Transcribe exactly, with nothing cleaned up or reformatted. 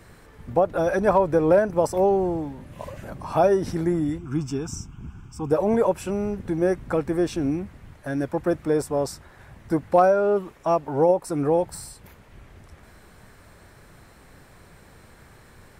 But uh, anyhow, the land was all high hilly ridges. So the only option to make cultivation an appropriate place was to pile up rocks and rocks.